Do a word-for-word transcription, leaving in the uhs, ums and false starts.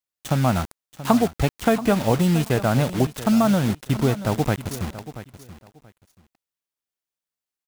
천만 원, 한국 백혈병 어린이재단에 오천만 원을 기부했다고 밝혔습니다.